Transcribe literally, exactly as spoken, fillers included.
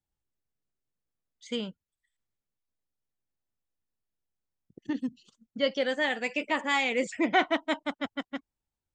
Sí. Yo quiero saber de qué casa eres.